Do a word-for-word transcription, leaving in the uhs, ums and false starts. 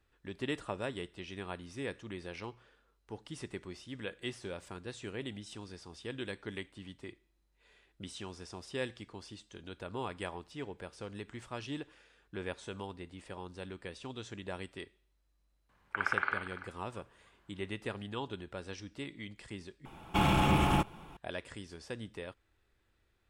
Le télétravail a été généralisé à tous les agents pour qui c'était possible, et ce afin d'assurer les missions essentielles de la collectivité. Missions essentielles qui consistent notamment à garantir aux personnes les plus fragiles le versement des différentes allocations de solidarité. En cette période grave, il est déterminant de ne pas ajouter une crise à la crise sanitaire